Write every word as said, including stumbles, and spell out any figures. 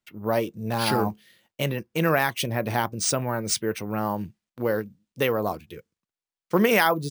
right now. Sure. And an interaction had to happen somewhere in the spiritual realm where they were allowed to do it. For me, I would just